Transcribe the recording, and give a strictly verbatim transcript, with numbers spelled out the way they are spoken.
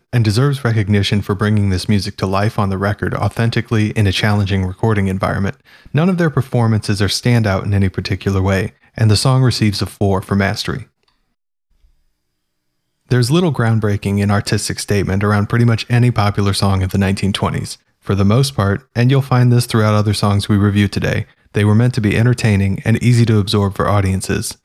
and deserves recognition for bringing this music to life on the record authentically in a challenging recording environment. None of their performances are standout in any particular way, and the song receives a four for mastery. There's little groundbreaking in artistic statement around pretty much any popular song of the nineteen twenties. For the most part, and you'll find this throughout other songs we review today, they were meant to be entertaining and easy to absorb for audiences.